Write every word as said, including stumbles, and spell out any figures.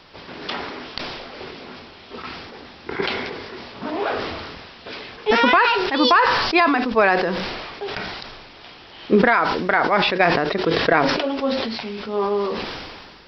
Ai pupat? Ai pupat? Ia mai pup o dată. Bravo, bravo, așa, gata, a trecut, bravo. Eu nu pot să simt că...